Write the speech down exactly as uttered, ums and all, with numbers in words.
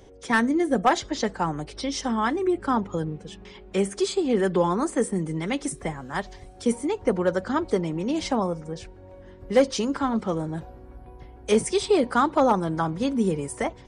Kendinizle baş başa kalmak için şahane bir kamp alanıdır. Eskişehir'de doğanın sesini dinlemek isteyenler kesinlikle burada kamp deneyimini yaşamalıdır. Laçin Kamp Alanı. Eskişehir kamp alanlarından bir diğeri ise